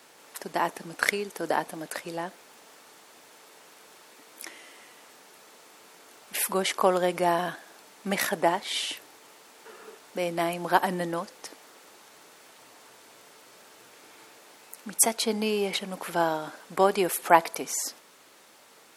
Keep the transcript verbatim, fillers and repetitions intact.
תודעת המתחיל, תודעת המתחילה. לפגוש כל רגע מחדש בעיניים רעננות. מצד שני יש לנו כבר body of practice.